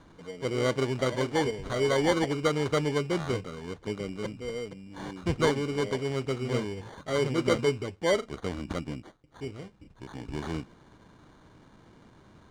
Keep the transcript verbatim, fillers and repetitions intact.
Pero me va a preguntar por qué. Javier ayer de que tú también estás muy contento. Pero yo estoy contento. No, Burgos, ¿cómo estás con ello? A ver, muy contento. ¿Por? Estoy muy contento. Sí, ¿no? Sí, sí, sí.